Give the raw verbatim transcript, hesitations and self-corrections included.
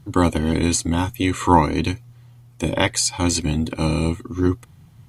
His brother is Matthew Freud, the ex-husband of Rup.